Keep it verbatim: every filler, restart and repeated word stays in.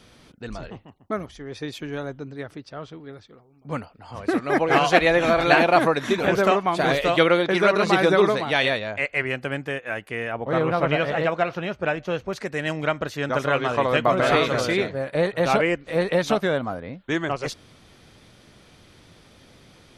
del Madrid. Bueno, si hubiese dicho yo ya le tendría fichado, se hubiera sido la bomba. Bueno, no, eso no, porque no. Eso sería declararle la guerra a Florentino. Es de broma, o sea, justo, yo creo que quiere una transición dulce. Ya, ya, ya. Eh, evidentemente hay que abocar Oye, los sonidos, cosa, hay que abocar los sonidos, pero ha dicho después que tiene un gran presidente del Real Madrid. Sí, sí, sí. Es, es, David, es, es socio no, del Madrid. Dime. No sé.